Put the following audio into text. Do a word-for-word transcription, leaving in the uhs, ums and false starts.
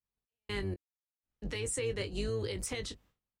and they say that you intentionally